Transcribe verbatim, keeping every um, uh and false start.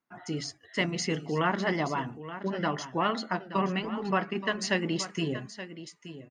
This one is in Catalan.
absis semicirculars a llevant, un dels quals actualment convertit en sagristia.